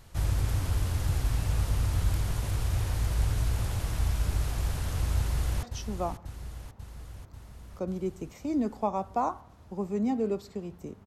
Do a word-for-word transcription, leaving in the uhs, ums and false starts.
Tchouva, comme il est écrit, ne croira pas revenir de l'obscurité.